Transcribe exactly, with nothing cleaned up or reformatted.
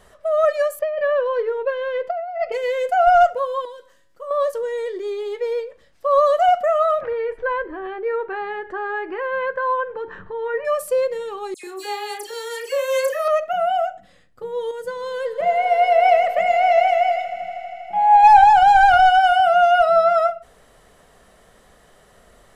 All you sinner, all you renegade born, 'cause we're leaving for the promised land, and you better get on board. All you sinner, all you better get on board, 'cause I'm leaving.